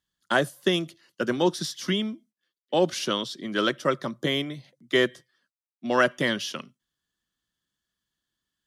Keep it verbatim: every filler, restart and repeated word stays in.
I think that the most extreme options in the electoral campaign get more attention.